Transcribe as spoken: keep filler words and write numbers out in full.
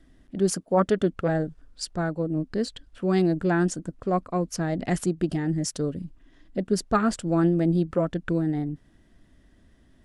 It was a quarter to twelve, Spargo noticed, throwing a glance at the clock outside as he began his story. It was past one when he brought it to an end.